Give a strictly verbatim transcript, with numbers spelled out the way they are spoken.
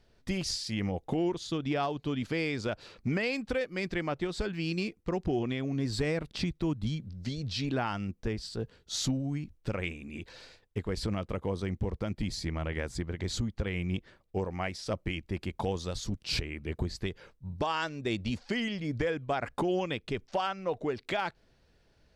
corso di autodifesa, mentre, mentre Matteo Salvini propone un esercito di vigilantes sui treni. E questa è un'altra cosa importantissima, ragazzi, perché sui treni ormai sapete che cosa succede. Queste bande di figli del barcone che fanno quel cacchio